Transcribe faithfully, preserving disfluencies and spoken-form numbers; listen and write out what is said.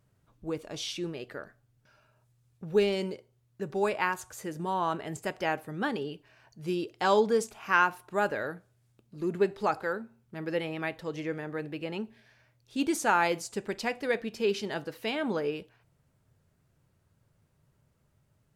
with a shoemaker. When the boy asks his mom and stepdad for money, the eldest half-brother, Ludwig Plucker, remember the name I told you to remember in the beginning? He decides to protect the reputation of the family